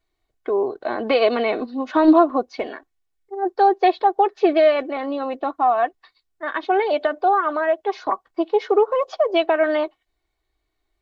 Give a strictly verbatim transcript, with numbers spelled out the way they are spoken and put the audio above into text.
একটু আহ, দে মানে সম্ভব হচ্ছে না। আহ, তো চেষ্টা করছি যে নি- নিয়মিত হওয়ার। আহ, আসলে এটা তো আমার একটা শখ থেকে শুরু হয়েছে, যে কারণে